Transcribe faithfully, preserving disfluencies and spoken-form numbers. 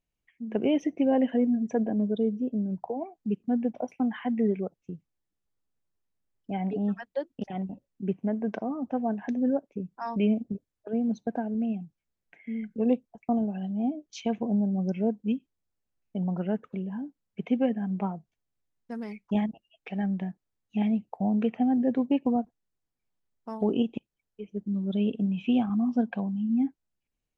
طب ايه يا ستي بقى اللي خلينا نصدق النظرية دي ان الكون بيتمدد اصلا لحد دلوقتي؟ يعني ايه؟ بيتمدد. يعني بيتمدد اه طبعا لحد دلوقتي. اه. دي دي نظرية مثبتة علميا. مم. بيقولك اصلا العلماء شافوا ان المجرات دي، المجرات كلها بتبعد عن بعض. تمام. يعني ايه الكلام ده؟ يعني الكون بيتمدد وبيكبر. اه. وايه تاني يثبت النظرية؟ ان في عناصر كونية